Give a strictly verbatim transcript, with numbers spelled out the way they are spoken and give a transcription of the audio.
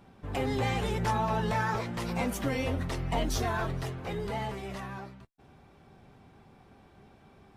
And let it all out, and scream and shout, and let it out.